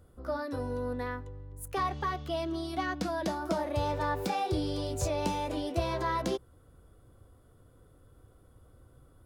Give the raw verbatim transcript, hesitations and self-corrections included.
Con una scarpa che miracolo, correva felice, rideva di